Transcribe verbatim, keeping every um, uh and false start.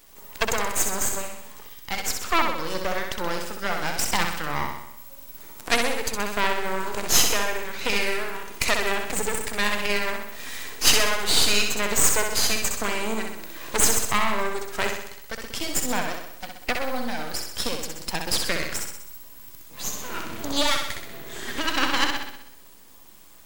adults mostly, and it's probably a better toy for grown-ups after all. I gave it to my five-year-old, and she got it in her hair, and I cut it out because it doesn't come out of hair. She got it on the sheets, and I just scrubbed the sheets clean, and it's just all over the place. But the kids love it, and everyone knows kids are the toughest critics. Yeah.